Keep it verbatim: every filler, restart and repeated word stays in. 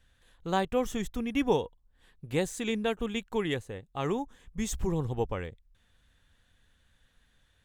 লাইটৰ ছুইচটো নিদিব। গেছ চিলিণ্ডাৰটো লিক কৰি আছে আৰু বিস্ফোৰণ হ'ব পাৰে।